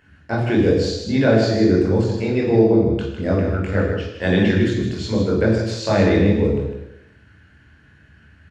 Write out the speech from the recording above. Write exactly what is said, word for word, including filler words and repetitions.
After this, need I say that the most amiable woman took me out in her carriage, and introduced me to some of the best society in England.